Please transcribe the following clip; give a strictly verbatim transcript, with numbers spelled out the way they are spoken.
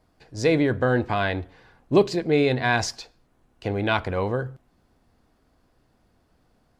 Xavier Bernpine looked at me and asked, "Can we knock it over?"